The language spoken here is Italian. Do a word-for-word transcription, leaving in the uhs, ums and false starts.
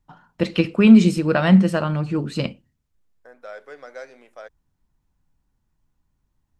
perché il quindici sicuramente saranno chiusi. E dai, poi magari mi fai